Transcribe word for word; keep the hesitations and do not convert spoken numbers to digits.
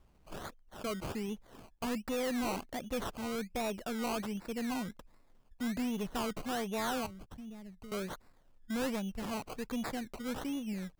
said she. "I dare not at this hour beg a lodging for the night. Indeed, if I tell why I was cleaned out of doors, no one perhaps will consent to receive me."